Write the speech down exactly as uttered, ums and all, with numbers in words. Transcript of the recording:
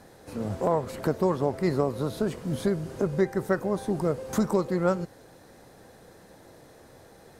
Aos catorze ou quinze ou dezasseis comecei a beber café com açúcar. Fui continuando.